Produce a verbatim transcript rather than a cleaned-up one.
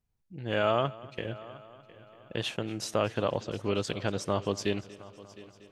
Ja, okay. Ich finde StarCred auch sehr cool, deswegen kann ich es nachvollziehen.